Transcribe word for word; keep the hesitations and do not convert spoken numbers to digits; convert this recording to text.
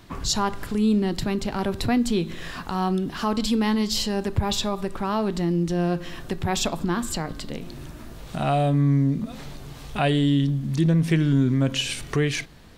shot clean uh, twenty out of twenty. Um, how did you manage uh, the pressure of the crowd and uh, the pressure of mass start today? Um, I didn't feel much pressure.